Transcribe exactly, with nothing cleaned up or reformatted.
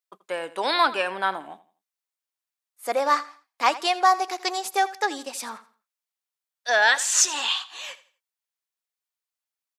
ってどんなゲームなの？それは体験版で確認しておくといいでしょう。よし。